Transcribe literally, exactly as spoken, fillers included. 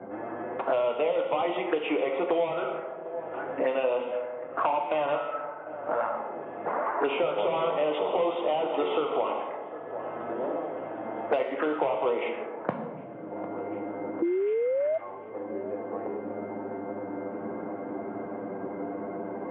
Uh, they're advising that you exit the water in a calm manner. The sharks are as close as the surf line. Thank you for your cooperation.